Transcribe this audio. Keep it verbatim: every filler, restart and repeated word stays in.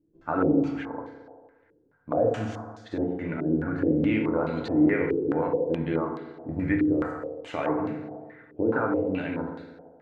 Hallo Zuschauer. Meistens stelle ich Ihnen einen Hotelier oder eine Hoteliere vor, in der die Vidcast zeigen. Heute habe ich Ihnen ein